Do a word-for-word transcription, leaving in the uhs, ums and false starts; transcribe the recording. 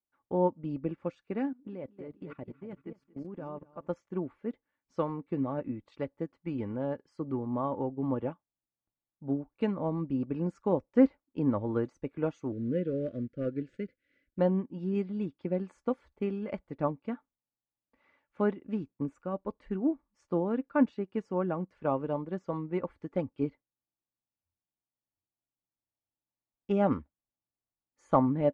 og bibelforskere leter iherdig etter spor av katastrofer som kunne ha utslettet byene Sodoma og Gomorra. Boken om Bibelens gåter inneholder spekulasjoner og antagelser, men gir likevel stoff til ettertanke. For vitenskap og tro står kanskje ikke så langt fra hverandre som vi ofte tenker. en. Sannheten